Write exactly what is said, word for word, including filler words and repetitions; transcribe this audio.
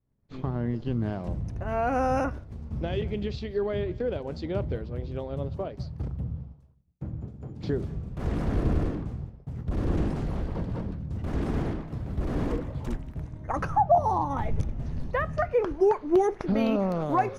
Fucking hell. Uh, now you can just shoot your way through that once you get up there, as long as you don't land on the spikes. Shoot. Oh, come on! That freaking war warped me right